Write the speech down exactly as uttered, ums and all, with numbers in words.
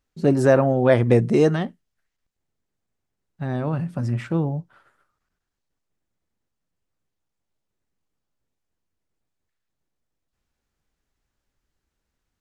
Eles eram o R B D, né? É, ué, fazia show.